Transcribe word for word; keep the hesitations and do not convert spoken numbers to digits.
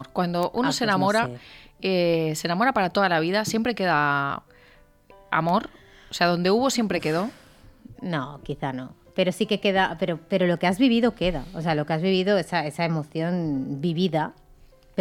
Cuando uno ah, se enamora, pues no sé. eh, se enamora para toda la vida, siempre queda amor. O sea, donde hubo siempre quedó. No, quizá no. Pero sí que queda, pero, pero lo que has vivido queda. O sea, lo que has vivido, esa, esa emoción vivida,